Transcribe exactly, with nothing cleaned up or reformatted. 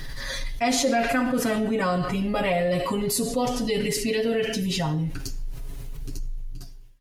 Esce dal campo sanguinante in barella e con il supporto del respiratore artificiale.